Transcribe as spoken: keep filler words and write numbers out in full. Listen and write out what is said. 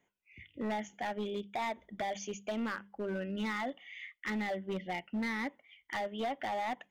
L'estabilitat del sistema colonial en el virregnat havia quedat